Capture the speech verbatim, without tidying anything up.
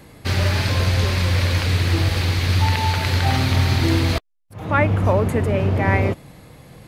Quite cold today, guys.